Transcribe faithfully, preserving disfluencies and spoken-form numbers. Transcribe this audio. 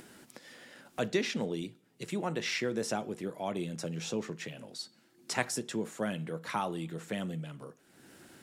Additionally, if you wanted to share this out with your audience on your social channels, text it to a friend or colleague or family member.